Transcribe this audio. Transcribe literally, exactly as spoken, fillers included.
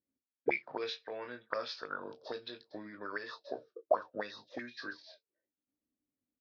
Meek was born in Boston and attended the University of Massachusetts.